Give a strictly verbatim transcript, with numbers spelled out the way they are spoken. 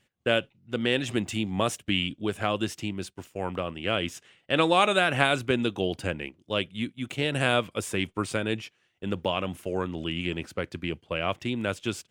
that the management team must be with how this team has performed on the ice. And a lot of that has been the goaltending. Like, you, you can't have a save percentage in the bottom four in the league and expect to be a playoff team. That's just